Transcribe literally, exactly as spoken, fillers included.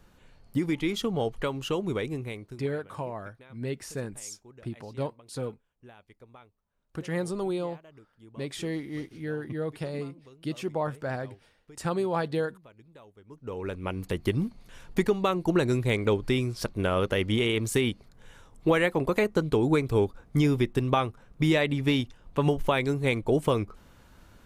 Giữ vị trí số một trong số mười bảy ngân hàng thương mại Derek Carr makes sense, people. Don't so put your hands on the wheel, make sure you're you're you're okay, get your barf bag. Tell me why Derek và đứng đầu về mức độ lành mạnh tài chính. Vietcombank cũng là ngân hàng đầu tiên sạch nợ tại vê a em xê. Ngoài ra còn có các tên tuổi quen thuộc như Vietinbank, bê i đê vê và một vài ngân hàng cổ phần.